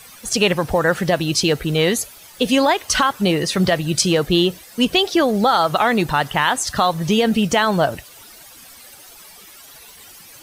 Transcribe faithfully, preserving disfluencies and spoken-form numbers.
investigative reporter for W T O P News. If you like top news from W T O P, we think you'll love our new podcast called the D M V Download.